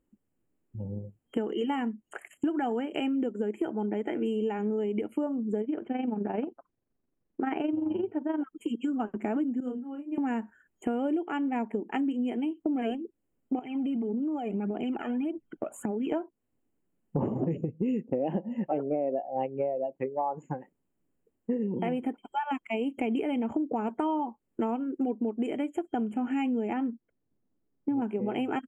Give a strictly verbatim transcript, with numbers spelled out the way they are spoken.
Ừ. Kiểu ý là lúc đầu ấy em được giới thiệu món đấy tại vì là người địa phương giới thiệu cho em món đấy. Mà em nghĩ thật ra nó chỉ như gỏi cá bình thường thôi. Nhưng mà trời ơi lúc ăn vào kiểu ăn bị nghiện ấy. Hôm đấy bọn em đi bốn người mà bọn em ăn hết sáu đĩa. Thế à? Anh nghe đã, anh nghe đã thấy ngon rồi. Tại vì thật ra là cái cái đĩa này nó không quá to. Nó một một đĩa đấy chắc tầm cho hai người ăn. Nhưng mà kiểu bọn em ăn